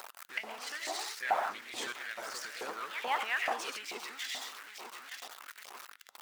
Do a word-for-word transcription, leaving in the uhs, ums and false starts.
En die zus? Ja, die is zo direct dat stukje. Ja? Ja? Die is zus.